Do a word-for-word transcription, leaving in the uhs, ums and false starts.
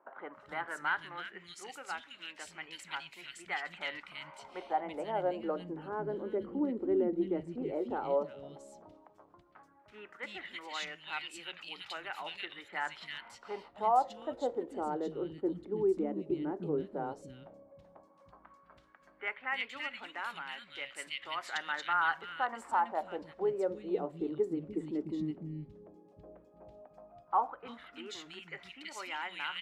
Prinz Sverre Magnus ist so gewachsen, dass man ihn fast nicht wiedererkennt. Mit seinen längeren blonden Haaren und der coolen Brille sieht er viel älter aus. Die britischen Royals haben ihre Thronfolge auch gesichert. Prinz George, Prinzessin Charlotte und Prinz Louis werden immer größer. Der kleine Junge von damals, der Prinz George einmal war, ist seinem Vater Prinz William wie auf dem Gesicht geschnitten. Auch in Schweden gibt es viel royalen